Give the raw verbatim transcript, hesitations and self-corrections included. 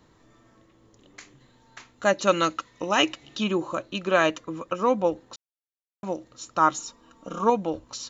Котенок лайк Кирюха играет в Roblox Starz. Roblox